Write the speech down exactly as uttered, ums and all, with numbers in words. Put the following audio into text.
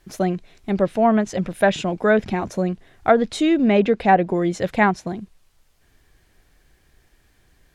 counseling and performance and professional growth counseling are the two major categories of counseling.